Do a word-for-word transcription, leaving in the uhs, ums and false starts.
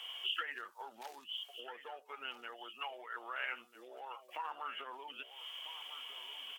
Strait of Hormuz was open and there was no Iran war. Farmers are losing.